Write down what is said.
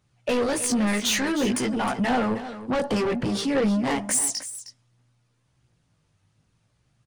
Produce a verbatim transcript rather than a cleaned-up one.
A listener truly did not know what they would be hearing next.